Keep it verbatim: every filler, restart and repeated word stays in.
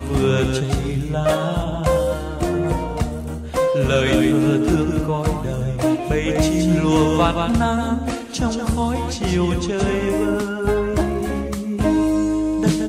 vừa chảy lá, lời thơ thương cõi đời bầy chim lùa vạt nắng trong khói chiều trời vơi.